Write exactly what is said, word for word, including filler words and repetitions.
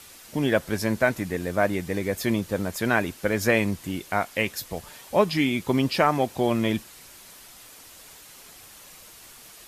alcuni rappresentanti delle varie delegazioni internazionali presenti a Expo. Oggi cominciamo con il